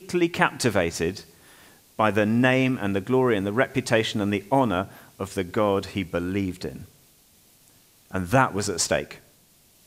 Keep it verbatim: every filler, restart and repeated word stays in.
completely captivated by the name and the glory and the reputation and the honor of the God he believed in. And that was at stake.